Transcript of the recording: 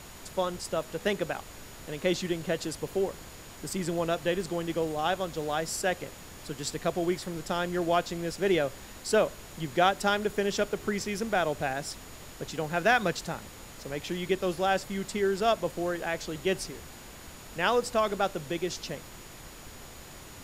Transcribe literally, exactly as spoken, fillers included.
It's fun stuff to think about. And in case you didn't catch this before, the Season one update is going to go live on July second. So just a couple weeks from the time you're watching this video. So you've got time to finish up the preseason battle pass, but you don't have that much time. So make sure you get those last few tiers up before it actually gets here. Now let's talk about the biggest change.